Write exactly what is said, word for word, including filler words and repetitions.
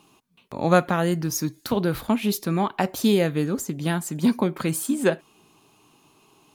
On va parler de ce Tour de France justement, à pied et à vélo, c'est bien, c'est bien qu'on le précise.